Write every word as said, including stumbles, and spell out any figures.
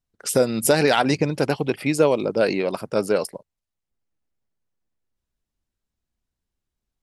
كان سهل عليك ان انت تاخد الفيزا، ولا ده ايه، ولا خدتها ازاي اصلا؟